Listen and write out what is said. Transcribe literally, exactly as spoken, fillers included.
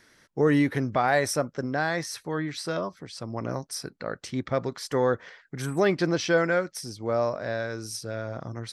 or you can buy something nice for yourself or someone else at our TeePublic store, which is linked in the show notes, as well as uh, on our